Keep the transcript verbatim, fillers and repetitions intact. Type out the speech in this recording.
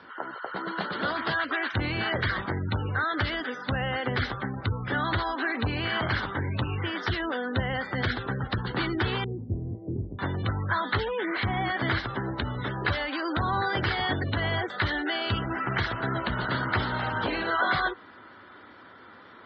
No time for tears, I'm busy sweating. Come over here, teach you a lesson. You need, I'll be in heaven, where you'll only get the best of me. You are